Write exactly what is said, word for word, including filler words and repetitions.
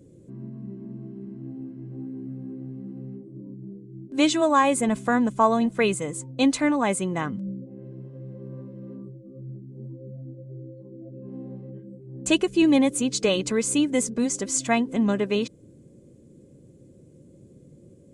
Visualize and affirm the following phrases, internalizing them. Take a few minutes each day to receive this boost of strength and motivation.